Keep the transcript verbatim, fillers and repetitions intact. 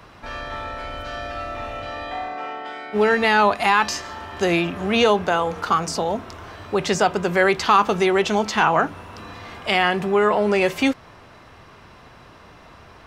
We're now at the Rio Bell console, which is up at the very top of the original tower, and we're only a few